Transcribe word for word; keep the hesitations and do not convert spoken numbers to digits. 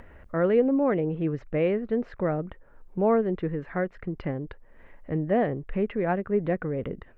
Early in the morning he was bathed and scrubbed, more than to his heart's content, and then patriotically decorated.